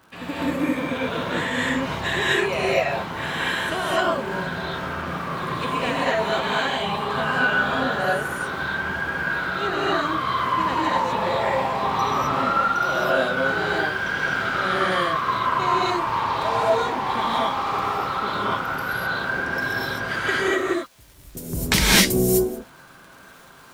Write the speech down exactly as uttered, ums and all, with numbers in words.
Yeah. So, if you guys don't mind, come with us. You know, you know how to work. Whatever.